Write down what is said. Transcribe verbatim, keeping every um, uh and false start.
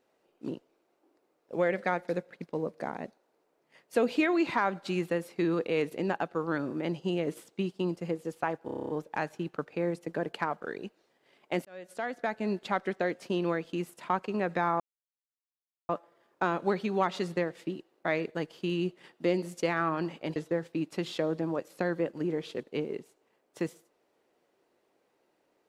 me. The word of God for the people of God. So here we have Jesus who is in the upper room, and he is speaking to his disciples as he prepares to go to Calvary. And so it starts back in chapter thirteen where he's talking about uh, where he washes their feet, right? Like he bends down and washes their feet to show them what servant leadership is, to